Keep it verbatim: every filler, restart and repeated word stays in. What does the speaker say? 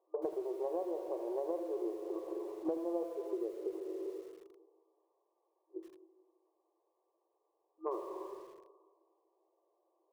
Medine neler yaşanıyor, neler görüyorsun, ben neler çekeceksin. No.